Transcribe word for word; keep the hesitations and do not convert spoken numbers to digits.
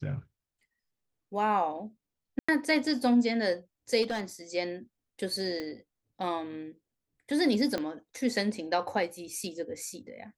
这样。哇哦，那在这中间的这一段时间，就是嗯，就是你是怎么去申请到会计系这个系的呀？